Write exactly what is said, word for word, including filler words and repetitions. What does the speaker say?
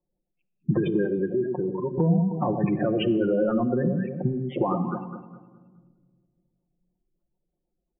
Desde el debut del grupo ha utilizado su verdadero nombre, Q Kwang.